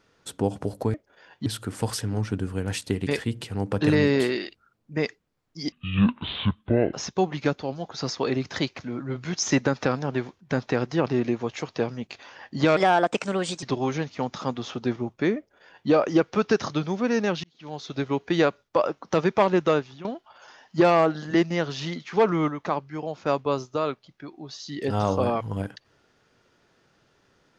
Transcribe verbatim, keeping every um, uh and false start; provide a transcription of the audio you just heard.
sport, pourquoi Y- est-ce que forcément je devrais l'acheter Mais électrique et non pas thermique? les, mais y- Je sais pas. c'est pas obligatoirement que ça soit électrique. Le, le but, c'est d'interdire les, vo- d'interdire les, les voitures thermiques. Il y a la, la technologie d'hydrogène qui est en train de se développer. Il y a, il y a peut-être de nouvelles énergies qui vont se développer. Il y a pas, t'avais parlé d'avion. Il y a l'énergie. Tu vois, le, le carburant fait à base d'algues qui peut aussi Ah être, ouais, euh, ouais.